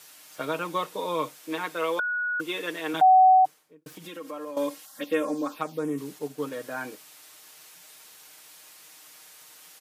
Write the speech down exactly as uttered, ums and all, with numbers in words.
sagata gorko o ne hadara jeeɗan e nak e fijiro balo o ete omo habbani ndu oggol e daande